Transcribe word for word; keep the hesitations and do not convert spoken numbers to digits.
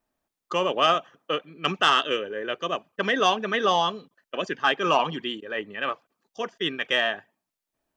ก็แบบว่า เอ่อ น้ำตาเอ่อเลย แล้วก็แบบจะไม่ร้อง ๆ แต่ว่าสุดท้ายก็ร้องอยู่ดี อะไรอย่างเงี้ย แบบโคตรฟินอะแก